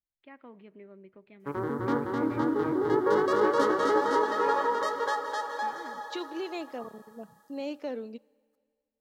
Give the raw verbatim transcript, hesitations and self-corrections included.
क्या कहोगी अपनी मम्मी को कि हमारी चुगली नहीं करूंगी, नहीं करूंगी।